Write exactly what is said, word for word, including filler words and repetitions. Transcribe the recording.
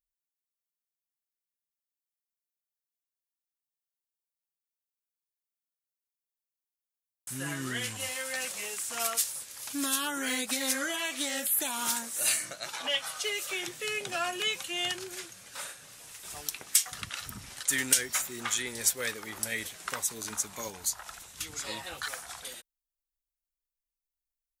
The reggae, reggae sauce. My reggae, reggae sauce. Next chicken finger licking. Do note the ingenious way that we've made bottles into bowls. See?